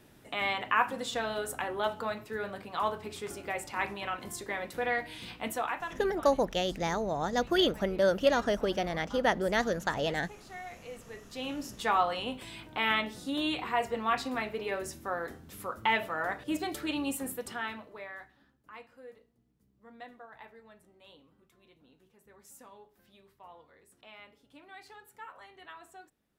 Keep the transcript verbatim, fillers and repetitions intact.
And after the shows, I love going through and looking at all the pictures you guys tag me in on Instagram and Twitter. And so I thought คือมันโกหกแกอีกแล้วเหรอแล้วผู้หญิงคนเดิมที่เราเคยคุยกันนะที่แบบดูน่าสงสัยนะ James Jolly, and he has been watching my videos for forever. He's been tweeting me since the time where I could remember everyone's name who tweeted me because there were so few followers. And he came to my show in Scotland, and I was so